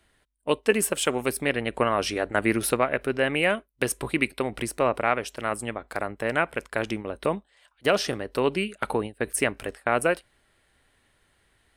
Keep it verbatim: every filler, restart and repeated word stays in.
Odtedy sa však vo vesmíre nekonala žiadna vírusová epidémia, bez pochyby k tomu prispela práve štrnásťdňová karanténa pred každým letom a ďalšie metódy, ako infekciám predchádzať,